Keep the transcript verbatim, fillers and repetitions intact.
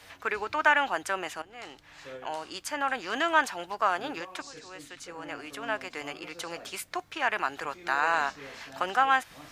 그리고 또 다른 관점에서는 어, 이 채널은 유능한 정부가 아닌 유튜브 조회수 지원에 의존하게 되는 일종의 디스토피아를 만들었다. 건강한